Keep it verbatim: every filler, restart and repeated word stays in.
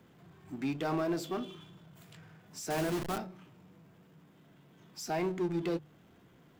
beta minus one sine alpha sign to beta